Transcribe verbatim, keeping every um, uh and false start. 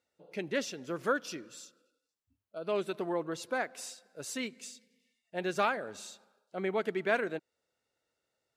conditions or virtues, uh, those that the world respects, uh, seeks, and desires. I mean, what could be better than